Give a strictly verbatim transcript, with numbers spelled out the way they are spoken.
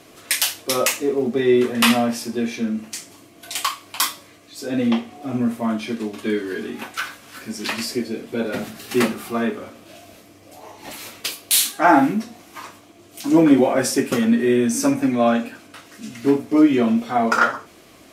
but it will be a nice addition. Just any unrefined sugar will do really, because it just gives it a better, deeper flavour. And normally what I stick in is something like bouillon powder.